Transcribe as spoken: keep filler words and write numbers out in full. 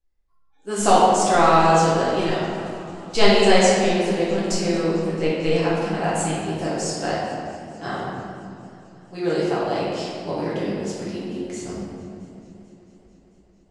the salt and straws, or the, you know, Jenny's ice cream is a big one too. They, they have kind of that same ethos, but um, we really felt like what we were doing was pretty unique, so.